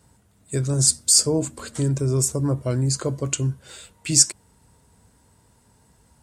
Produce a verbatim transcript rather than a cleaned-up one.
Jeden z psów pchnięty został na palenisko, po czym piskiem